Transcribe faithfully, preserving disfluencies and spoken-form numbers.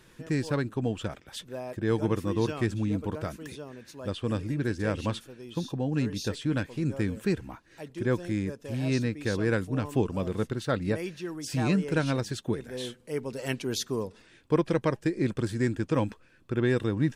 Ustedes saben cómo usarlas. Creo, gobernador, que es muy importante. Las zonas libres de armas son como una invitación a gente enferma. Creo que tiene que haber alguna forma de represalia si entran a las escuelas. Por otra parte, el presidente Trump prevé reunir